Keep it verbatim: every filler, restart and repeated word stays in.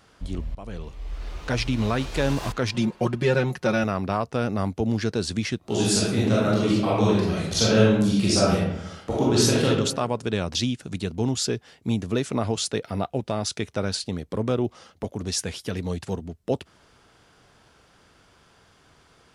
Díl Pavel. Každým lajkem a každým odběrem, které nám dáte, nám pomůžete zvýšit pozice v internetových algoritmech. Předem díky za ně. Pokud byste chtěli dostávat videa dřív, vidět bonusy, mít vliv na hosty a na otázky, které s nimi proberu, pokud byste chtěli moji tvorbu pod